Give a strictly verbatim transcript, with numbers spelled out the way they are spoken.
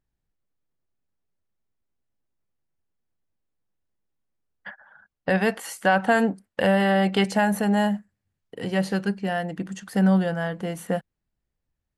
Evet, zaten e, geçen sene yaşadık yani bir buçuk sene oluyor neredeyse.